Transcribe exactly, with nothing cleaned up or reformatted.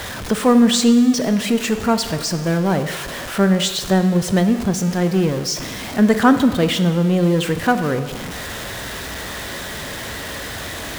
The former scenes and future prospects of their life furnished them with many pleasant ideas, and the contemplation of Amelia's recovery